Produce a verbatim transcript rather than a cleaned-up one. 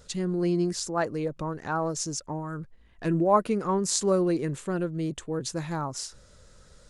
Tim leaning slightly upon Alice's arm and walking on slowly in front of me towards the house.